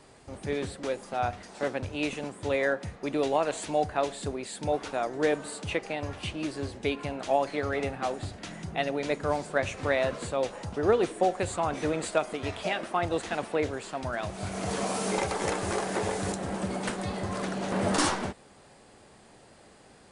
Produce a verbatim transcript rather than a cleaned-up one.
Foods with uh, sort of an Asian flair. We do a lot of smokehouse, so we smoke uh, ribs, chicken, cheeses, bacon, all here right in-house. And then we make our own fresh bread. So we really focus on doing stuff that you can't find those kind of flavors somewhere else.